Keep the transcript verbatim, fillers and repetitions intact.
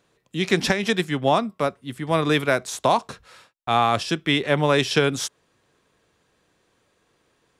You can change it if you want, but if you want to leave it at stock, uh, should be emulation